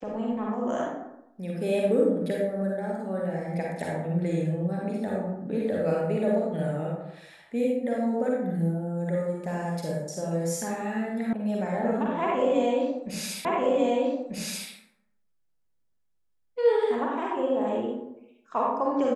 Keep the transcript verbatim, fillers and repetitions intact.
Chồng em nằm ở bển. Nhiều khi em bước một chân qua bên đó thôi là em gặp chồng em liền luôn á, biết đâu biết đâu gọi biết đâu bất ngờ, biết đâu bất ngờ đôi ta chợt rời xa nhau. Em nghe bài đó Rồi không? mắc hát vậy đi. Hát vậy đi. Sao mắc hát vậy vậy? Không công chừng